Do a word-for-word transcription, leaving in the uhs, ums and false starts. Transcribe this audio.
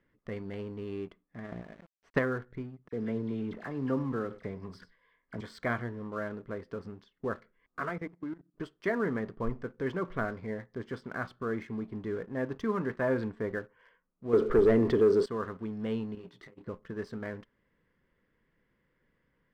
they may need uh, therapy, they may need any number of things, and just scattering them around the place doesn't work. And I think we just generally made the point that there's no plan here, there's just an aspiration we can do it. Now, the two hundred thousand figure was presented as a sort of, we may need to take up to this amount.